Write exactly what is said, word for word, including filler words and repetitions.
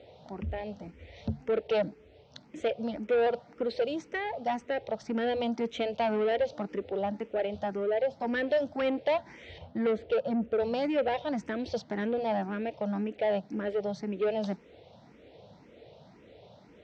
importante, porque se, por crucerista gasta aproximadamente ochenta dólares, por tripulante cuarenta dólares, tomando en cuenta los que en promedio bajan. Estamos esperando una derrama económica de más de doce millones de